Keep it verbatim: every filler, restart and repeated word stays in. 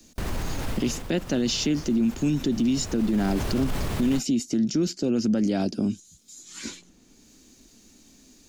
Rispetto alle scelte di un punto di vista o di un altro, non esiste il giusto o lo sbagliato.